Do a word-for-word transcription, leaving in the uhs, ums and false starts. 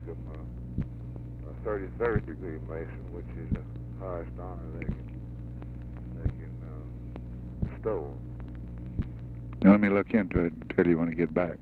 them uh, a thirty-third degree Mason, which is the highest honor they can, they can uh, bestow. Now let me look into it and tell you when I get back.